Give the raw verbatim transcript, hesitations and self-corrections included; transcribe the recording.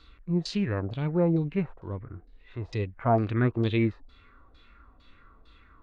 You see then that I wear your gift, Robin, she said, trying to make him at ease.